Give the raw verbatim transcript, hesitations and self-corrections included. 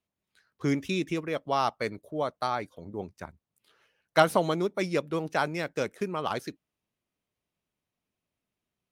พื้นที่ที่เรียกว่าเป็นขั้วใต้ของดวงจันทร์การส่งมนุษย์ไปเหยียบดวงจันทร์เนี่ยเกิดขึ้นมาหลายสิบ